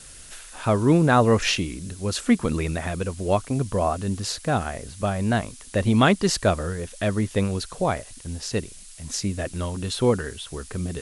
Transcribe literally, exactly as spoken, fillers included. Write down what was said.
Harun al-Rashid was frequently in the habit of walking abroad in disguise by night, that he might discover if everything was quiet in the city and see that no disorders were committed.